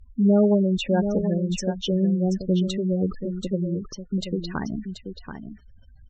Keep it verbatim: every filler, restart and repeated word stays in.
No one interrupted her until Jane went into her room to retire.